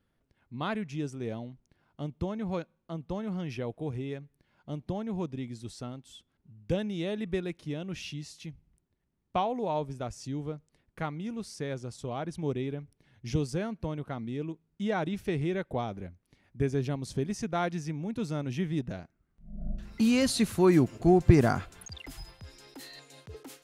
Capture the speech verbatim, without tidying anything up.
Mário Dias Leão, Antônio, Ro... Antônio Rangel Corrêa, Antônio Rodrigues dos Santos, Daniele Belequiano Xiste, Paulo Alves da Silva, Camilo César Soares Moreira, José Antônio Camelo e Ari Ferreira Quadra. Desejamos felicidades e muitos anos de vida. E esse foi o Cooperar.